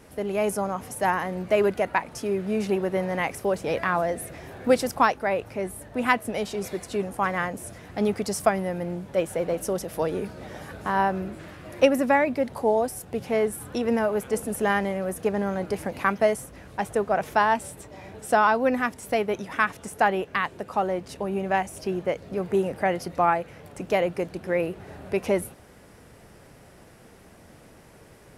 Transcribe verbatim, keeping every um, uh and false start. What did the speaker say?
The liaison officer, and they would get back to you usually within the next forty-eight hours, which was quite great because we had some issues with student finance and you could just phone them and they say they'd sort it for you. Um, it was a very good course because even though it was distance learning, it was given on a different campus, I still got a first. So I wouldn't have to say that you have to study at the college or university that you're being accredited by to get a good degree, because